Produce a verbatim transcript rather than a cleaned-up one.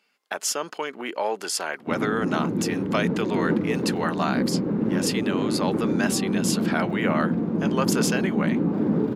At some point, we all decide whether or not to invite the Lord into our lives. Yes, He knows all the messiness of how we are and loves us anyway.